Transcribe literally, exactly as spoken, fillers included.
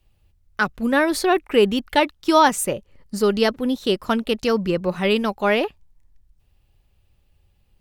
আপোনাৰ ওচৰত credit card কিয় আছে যদি আপুনি সেইখন কেতিয়াও ব্যৱহাৰেই নকৰে?